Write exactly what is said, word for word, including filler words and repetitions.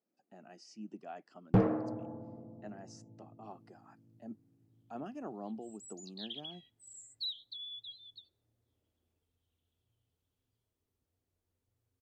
and I see the guy coming towards me. And I thought, oh, God, am, am I going to rumble with the wiener guy?